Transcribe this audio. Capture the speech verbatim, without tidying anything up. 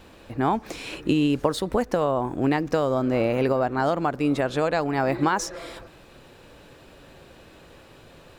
¿no? Y por supuesto un acto donde el gobernador Martín Yarlora una vez más